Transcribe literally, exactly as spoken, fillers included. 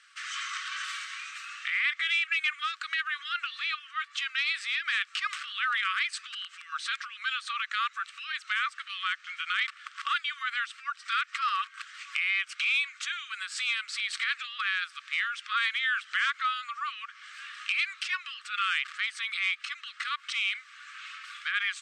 And good evening and welcome everyone to Leo Worth Gymnasium at Kimball Area High School for Central Minnesota Conference boys basketball action tonight on you are there sports dot com. It's game two in the C M C schedule as the Pierce Pioneers back on the road in Kimball tonight, facing a Kimball Cup team that is